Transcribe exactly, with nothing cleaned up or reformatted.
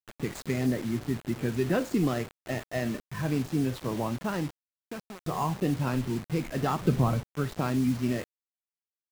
to expand that usage, because it does seem like, and having seen this for a long time, customers oftentimes will take adopt a product first time using it,